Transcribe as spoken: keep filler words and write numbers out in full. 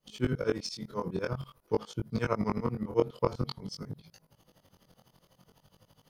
Monsieur Alexis Corbière, pour soutenir l'amendement numéro trois cent trente-cinq.